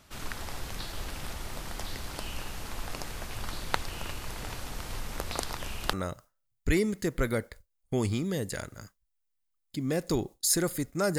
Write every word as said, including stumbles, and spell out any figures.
प्रेम ते प्रगट हो ही मैं जाना, कि मैं तो सिर्फ इतना